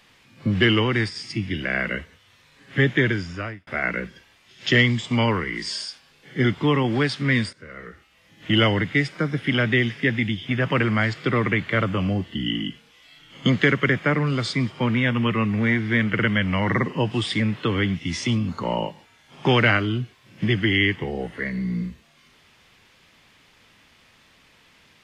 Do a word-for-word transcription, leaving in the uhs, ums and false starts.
Dolores Ziegler, Peter Seifert, James Morris, el coro Westminster y la Orquesta de Filadelfia dirigida por el maestro Riccardo Muti interpretaron la Sinfonía número nueve en re menor, opus ciento veinticinco, coral de Beethoven.